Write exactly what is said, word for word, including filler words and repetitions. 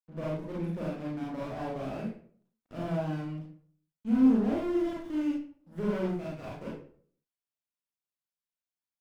about really family member, all right. And you were actually very fantastic.